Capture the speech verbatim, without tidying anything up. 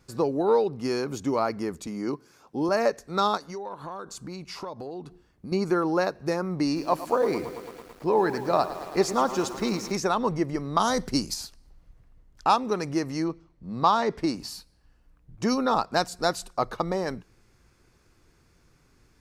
As the world gives, do I give to you. Let not your hearts be troubled, neither let them be afraid. Glory to God. It's not just peace. He said, I'm going to give you my peace. I'm going to give you my peace. Do not. That's, that's a command.